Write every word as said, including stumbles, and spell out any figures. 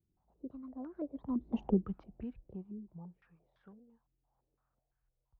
Длинноголовый вернулся, чтобы теперь Кирилл, Монша и Соня